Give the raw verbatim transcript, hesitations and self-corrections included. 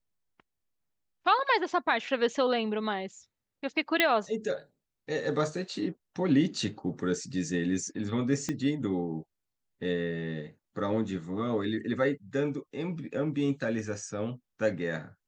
Fala mais dessa parte pra ver se eu lembro mais. Eu fiquei curiosa. Então, é, é bastante político, por assim dizer. Eles, eles vão decidindo para onde vão, ele, ele vai dando ambi- ambientalização da guerra.